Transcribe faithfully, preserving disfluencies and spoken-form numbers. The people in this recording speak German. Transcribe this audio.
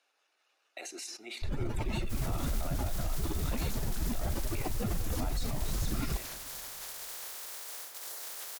Es ist nicht möglich, im Nachhinein eine andere Rechnung mit einem geänderten Preis auszustellen.